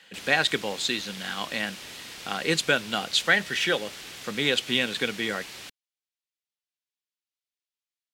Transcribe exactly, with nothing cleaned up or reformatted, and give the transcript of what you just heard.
It's basketball season now, and uh, it's been nuts. Fran Fraschilla from E S P N is going to be our